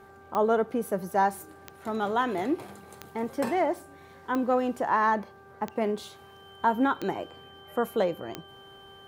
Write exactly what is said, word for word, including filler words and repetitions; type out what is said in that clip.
a little piece of zest from a lemon. And to this, I'm going to add a pinch of nutmeg for flavoring.